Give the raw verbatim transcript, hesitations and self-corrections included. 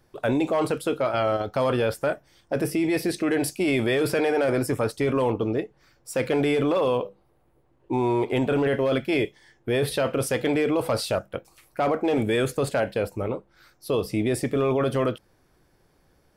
అన్ని concepts cover చేస్తా. అయితే సిబిఎస్ఈ స్టూడెంట్స్కి వేవ్స్ అనేది నాకు తెలిసి ఫస్ట్ ఇయర్లో ఉంటుంది. సెకండ్ ఇయర్లో ఇంటర్మీడియట్ వాళ్ళకి వేవ్స్ చాప్టర్ సెకండ్ ఇయర్లో ఫస్ట్ చాప్టర్, కాబట్టి నేను వేవ్స్తో స్టార్ట్ చేస్తున్నాను. సో సిబిఎస్ఈ పిల్లలు కూడా చూడొచ్చు.